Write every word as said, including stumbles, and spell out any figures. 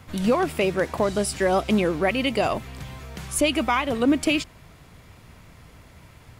your favorite cordless drill and you're ready to go. Say goodbye to limitations.